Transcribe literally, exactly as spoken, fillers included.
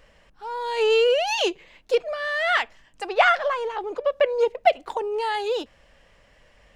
เฮ้ยคิดมากจะไปยากอะไรล่ะมันก็มาเป็นเมียพี่เป็ดอีกคนไง